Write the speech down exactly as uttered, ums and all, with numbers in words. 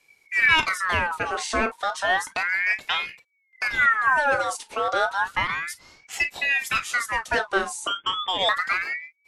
It's known for her short features and unique feet. Newly released three D view photos show clues that she's the Tempest.